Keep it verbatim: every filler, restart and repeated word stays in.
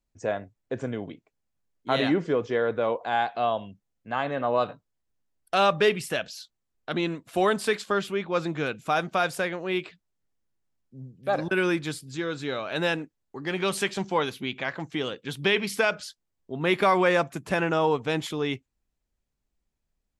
ten. It's a new week. How yeah. do you feel, Jared, though, at um nine and eleven? Uh, baby steps. I mean, four and six first week wasn't good. Five and five second week, better. Literally just zero zero. And then we're gonna go six and four this week. I can feel it. Just baby steps. We'll make our way up to ten and zero eventually.